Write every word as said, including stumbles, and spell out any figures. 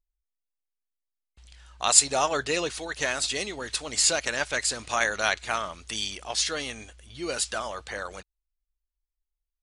Aussie dollar daily forecast, January twenty-second, F X Empire dot com. The Australian U S dollar pair went